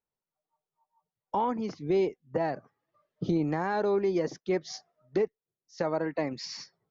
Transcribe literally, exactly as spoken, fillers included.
On his way there, he narrowly escapes death several times.